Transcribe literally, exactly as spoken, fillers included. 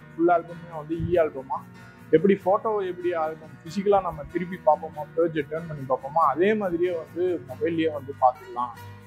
full ஆல்பமே வந்து இ ஆல்பமா, எப்படி ஃபோட்டோவை எப்படி ஆல்பம் ஃபிசிக்கலாக நம்ம திருப்பி பார்ப்போமா, பேஜை டேர்ன் பண்ணி பார்ப்போமா, அதே மாதிரியே வந்து மொபைல்லையே வந்து பார்த்துக்கலாம்